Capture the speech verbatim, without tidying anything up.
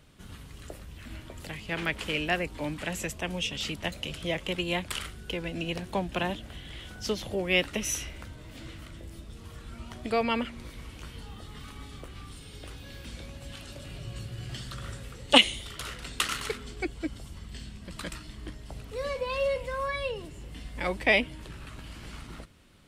Traje a Maquela de compras, esta muchachita que ya quería que venir a comprar sus juguetes. Go, mamá. No, they are noise. Okay.